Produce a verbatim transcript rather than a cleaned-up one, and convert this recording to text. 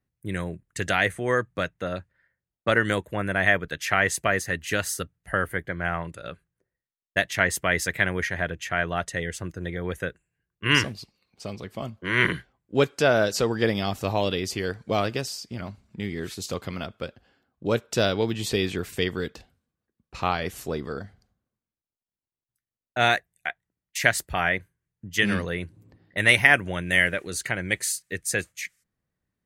you know, to die for, but the buttermilk one that I had with the chai spice had just the perfect amount of that chai spice. I kind of wish I had a chai latte or something to go with it. Mm. Sounds sounds like fun. Mm. What? Uh, so we're getting off the holidays here. Well, I guess, you know, New Year's is still coming up, but what uh, what would you say is your favorite pie flavor? Uh, chess pie, generally. Mm. And they had one there that was kind of mixed. It says ch-